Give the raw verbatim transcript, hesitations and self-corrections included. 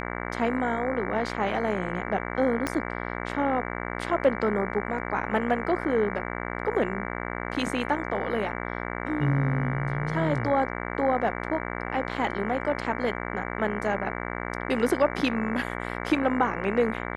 ใช้เมาส์หรือว่าใช้อะไรอย่างเงี้ยแบบเออรู้สึกชอบชอบเป็นตัวโน้ตบุ๊กมากกว่ามันมันก็คือแบบก็เหมือน พี ซี ตั้งโต๊ะเลยอะอือืมใช่ตัวมตัวแบบพวก iPad หรือไม่ก็แท็บเล็ตน่ะมันจะแบบบิ่มรู้สึกว่าพิมพ์พิมพ์ลำบากนิดนึง